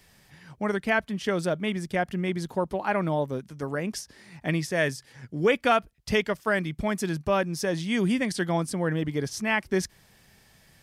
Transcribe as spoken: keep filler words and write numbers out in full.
One of their captains shows up. Maybe he's a captain, maybe he's a corporal. I don't know all the, the, the ranks. And he says, wake up, take a friend. He points at his bud and says, you. He thinks they're going somewhere to maybe get a snack. This